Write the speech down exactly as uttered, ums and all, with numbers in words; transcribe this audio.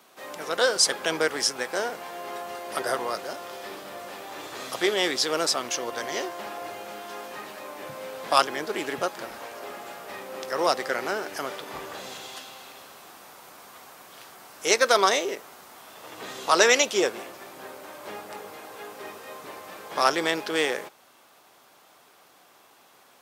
එතකොට සැප්තැම්බර් විසි දෙක අඟහරුවාදා අපි මේ විසිවන සංශෝධනය පාර්ලිමේන්තුවට ඉදිරිපත් කරනවා. ගරු අධිකරණ ඇමතුමා. ඒක තමයි පළවෙනි කියවීම. පාර්ලිමේන්තුවේ